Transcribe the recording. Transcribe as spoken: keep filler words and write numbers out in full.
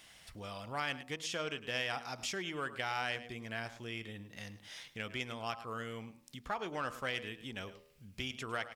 well. And Ryan, good show today. I, I'm sure you were a guy being an athlete and, and, you know, being in the locker room. You probably weren't afraid to, you know, be direct